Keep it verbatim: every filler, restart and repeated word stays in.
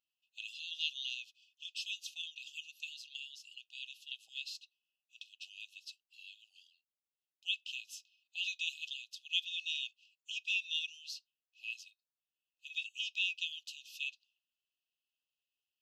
At a high level of, you transformed one hundred thousand miles on a body full of rust into a drive that's all your own. Brake kits, L E D headlights, whatever you need, eBay Motors has it. And with an eBay Guaranteed Fit,